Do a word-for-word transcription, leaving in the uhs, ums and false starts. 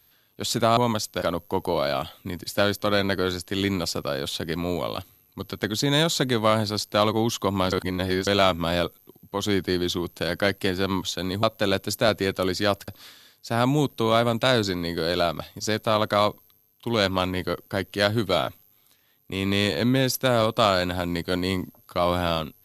Jos sitä huomasitte koko ajan, niin sitä olisi todennäköisesti linnassa tai jossakin muualla. Mutta että kun siinä jossakin vaiheessa sitten alkoi uskomaan näihin elämään ja positiivisuutta ja kaikkeen semmoisen, niin ajattelee, että sitä tietä olisi jatka. Sehän muuttuu aivan täysin niin kuin elämä. Ja se, että alkaa tulemaan niin kuin kaikkia hyvää, niin, niin en mie sitä ota enää niin, niin kauhean